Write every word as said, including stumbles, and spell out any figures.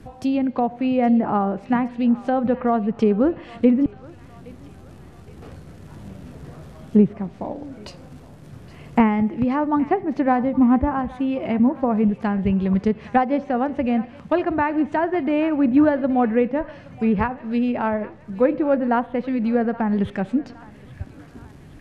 tea and coffee and uh, snacks being served across the table. Ladies and please come forward. And we have amongst us Mister Rajesh Mahata, our C M O for Hindustan Zinc Limited. Rajesh, sir, once again, welcome back. We start the day with you as the moderator. We have, we are going towards the last session with you as a panel discussant.